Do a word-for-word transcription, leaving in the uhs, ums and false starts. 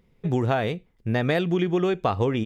বুঢ়াই নেমেল বুলিবলৈ পাহৰি